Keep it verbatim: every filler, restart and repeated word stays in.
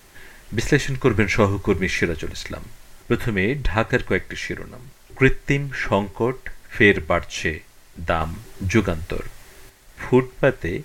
বিশ্লেষণ করবেন সহকর্মী সিরাজুল ইসলাম। প্রথমে ঢাকার কয়েকটি শিরোনাম। কৃত্রিম সংকট, ফের বাড়ছে দাম, যুগান্তর। ফুটপাতে